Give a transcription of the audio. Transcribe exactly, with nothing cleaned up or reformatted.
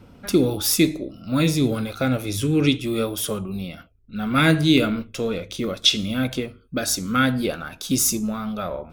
Wakati wa usiku, mwezi huonekana vizuri juu ya uso wa dunia, na maji ya mto yakiwa chini yake, basi maji yanaakisi mwanga wa